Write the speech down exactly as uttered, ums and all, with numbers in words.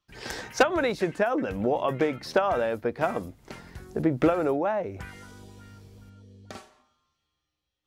Somebody should tell them what a big star they have become. They'd be blown away.